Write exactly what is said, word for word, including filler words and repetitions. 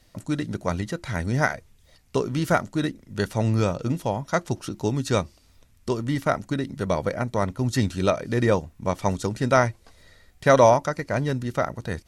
quy định về quản lý chất thải nguy hại, tội vi phạm quy định về phòng ngừa, ứng phó, khắc phục sự cố môi trường, tội vi phạm quy định về bảo vệ an toàn công trình thủy lợi, đê điều và phòng chống thiên tai. Theo đó, các cái cá nhân vi phạm có thể